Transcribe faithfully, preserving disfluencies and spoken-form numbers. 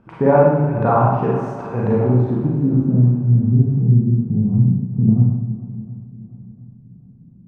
werden. Da hat jetzt der Bundesjustizialisten